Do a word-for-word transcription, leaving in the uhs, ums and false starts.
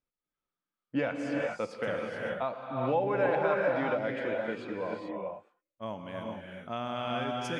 Yes, yes, that's fair. That's fair. Uh, what would I have to do to actually piss you off? Oh man, oh, man. Uh, it's